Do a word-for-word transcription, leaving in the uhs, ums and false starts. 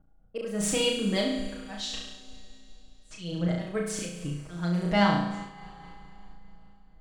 It was the same limp, crushed scene with Edward Safety still hung in the balance.